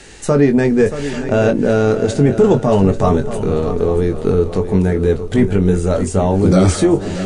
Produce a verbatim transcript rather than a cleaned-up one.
Stvari negde, što mi je prvo palo na pamet tokom negde pripreme za ovu emisiju,